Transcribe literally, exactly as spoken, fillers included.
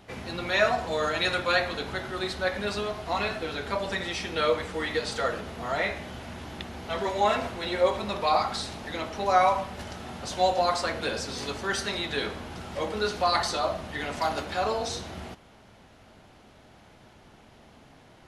In the Mail or any other bike with a quick release mechanism on it, there's a couple things you should know before you get started. Alright? Number one, when you open the box, you're going to pull out a small box like this. This is the first thing you do. Open this box up, you're going to find the pedals,